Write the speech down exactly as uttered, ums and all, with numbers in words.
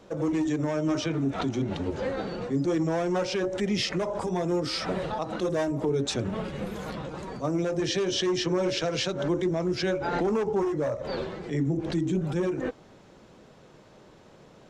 বলি যে নয় মাসের মুক্তিযুদ্ধ, কিন্তু এই নয় মাসে তিরিশ লক্ষ মানুষ আত্মদান করেছেন। বাংলাদেশের সেই সময়ের সাড়ে সাত কোটি মানুষের কোনো পরিবার এই মুক্তিযুদ্ধের